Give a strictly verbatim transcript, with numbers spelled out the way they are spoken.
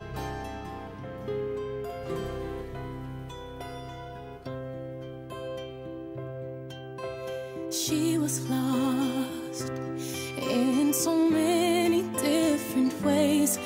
She was lost in so many different ways.